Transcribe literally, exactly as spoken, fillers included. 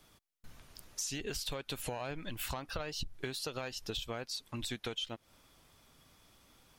Sie ist heute vor allem in Frankreich, Österreich, der Schweiz und Süddeutschland.